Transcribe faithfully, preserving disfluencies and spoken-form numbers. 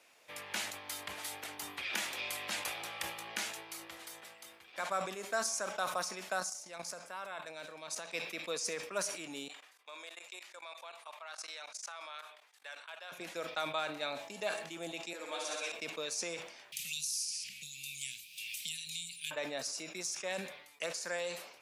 Kapabilitas serta fasilitas yang setara dengan rumah sakit tipe C plus ini memiliki kemampuan operasi yang sama dan ada fitur tambahan yang tidak dimiliki rumah sakit tipe C plus, yakni adanya C T scan, X-ray,